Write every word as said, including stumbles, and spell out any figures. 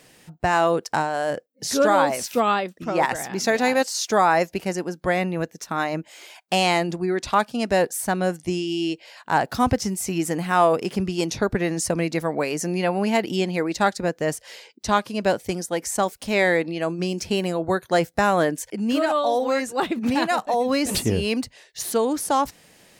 about uh, Strive. Good old Strive program. Yes, we started yes. talking about Strive because it was brand new at the time. And we were talking about some of the uh, competencies and how it can be interpreted in so many different ways. And, you know, when we had Ian here, we talked about this, talking about things like self-care and, you know, maintaining a work-life balance. Nina always, Nina always seemed so soft